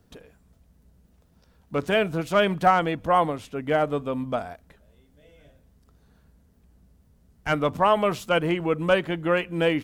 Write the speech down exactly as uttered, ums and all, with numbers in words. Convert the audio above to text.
But then at the same time, he promised to gather them back. Amen. And the promise that he would make a great nation